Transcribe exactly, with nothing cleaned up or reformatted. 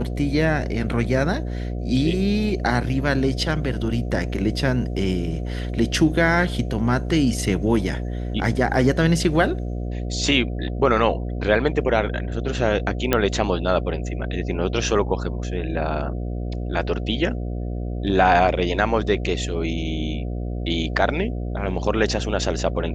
tortilla enrollada y arriba le echan verdurita, que le echan eh, lechuga, jitomate y cebolla. Y ¿Allá, allá también es igual? sí, bueno, no, realmente por ar- nosotros a- aquí no le echamos nada por encima. Es decir, nosotros solo cogemos eh, la, la tortilla, la rellenamos de queso y, y carne. A lo mejor le echas una salsa por encima